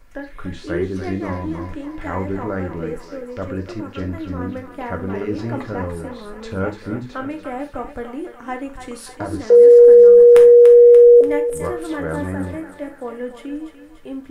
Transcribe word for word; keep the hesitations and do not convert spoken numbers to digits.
Crusaders in armour, powdered laidlets, doubleted gentlemen, cavaliers in curls, turf boots. हमें क्या है properly हर एक चीज को मैनेज करना होता है. Next हमारे पास है typology.